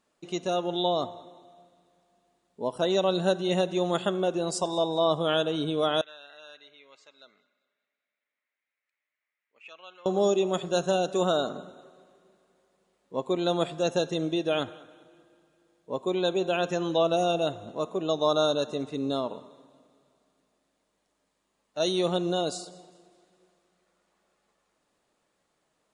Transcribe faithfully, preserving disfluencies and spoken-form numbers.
كتاب الله، وخير الهدي هدي محمد صلى الله عليه وعلى آله وسلم، وشر الأمور محدثاتها، وكل محدثة بدعة، وكل بدعة ضلالة، وكل ضلالة في النار. أيها الناس،